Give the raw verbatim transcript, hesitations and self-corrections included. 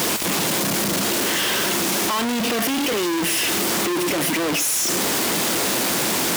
Anibyddu gryf bydd gyfrwys.